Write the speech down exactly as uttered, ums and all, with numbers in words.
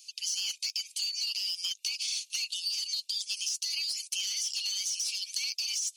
El presidente en torno al gabinete del gobierno, dos ministerios, entidades y la decisión de este